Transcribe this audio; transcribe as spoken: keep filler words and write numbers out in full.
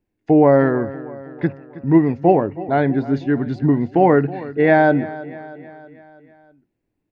for moving forward. Not even just this year, but just moving forward. And